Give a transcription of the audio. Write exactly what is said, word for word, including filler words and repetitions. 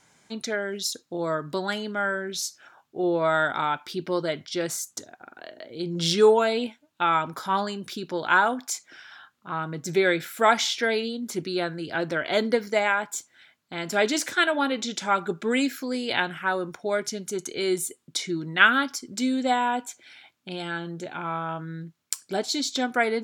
pointers or blamers or uh, people that just uh, enjoy um, calling people out. Um, it's very frustrating to be on the other end of that. And so I just kind of wanted to talk briefly on how important it is to not do that. And um, let's just jump right in.